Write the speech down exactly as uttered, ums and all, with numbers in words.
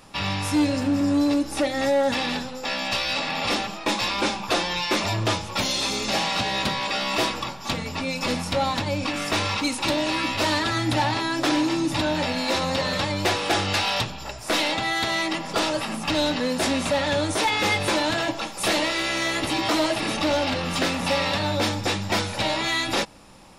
to town. Checking it twice, he's gonna find out who's naughty or nice. Santa Claus is coming to town. Santa, Santa Claus is coming to town.